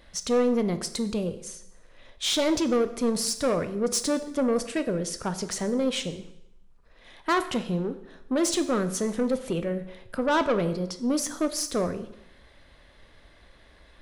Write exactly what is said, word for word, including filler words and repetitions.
during the next two days. Shantyboat Tim's story withstood the most rigorous cross-examination. After him, Mister Bronson from the theater corroborated Miss Hope's story